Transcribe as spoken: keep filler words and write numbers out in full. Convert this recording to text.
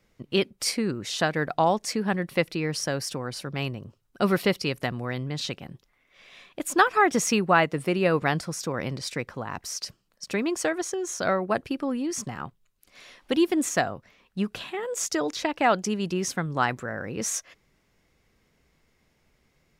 It, too, shuttered all two hundred fifty or so stores remaining. Over fifty of them were in Michigan. It's not hard to see why the video rental store industry collapsed. Streaming services are what people use now. But even so, you can still check out D V Ds from libraries.